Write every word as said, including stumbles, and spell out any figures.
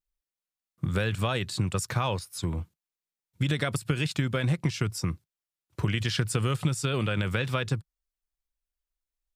Weltweit nimmt das Chaos zu. Wieder gab es Berichte über einen Heckenschützen, politische Zerwürfnisse und eine weltweite